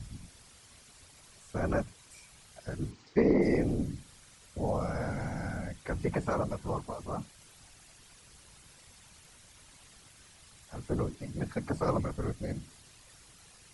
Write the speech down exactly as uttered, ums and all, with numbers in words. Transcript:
سنة ألفين وكان في كأس العالم ألفين وأربعة صح؟ ألفين واثنين نسخة كأس العالم ألفين واثنين